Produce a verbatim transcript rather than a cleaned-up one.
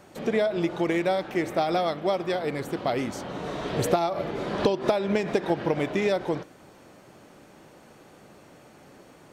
Industria licorera que está a la vanguardia en este país, está totalmente comprometida con